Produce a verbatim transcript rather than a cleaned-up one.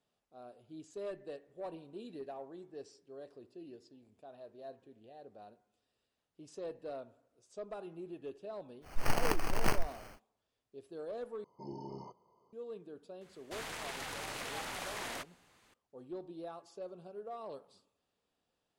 Uh, he said that what he needed, I'll read this directly to you so you can kind of have the attitude he had about it. He said, um, somebody needed to tell me, hey, hold on. If they're ever fueling their tanks or working on their tanks, or you'll be out seven hundred dollars.